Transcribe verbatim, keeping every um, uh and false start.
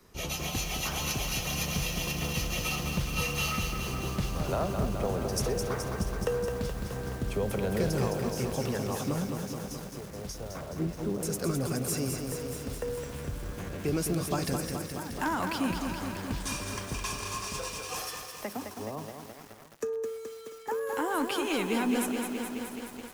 Là, là, on va le tester. Tu vois, on fait de la note. Genau, die probieren nochmal. Es ist immer noch ein C. Wir müssen noch weiter. Ah, okay. D'accord. Ah, okay, wir haben das...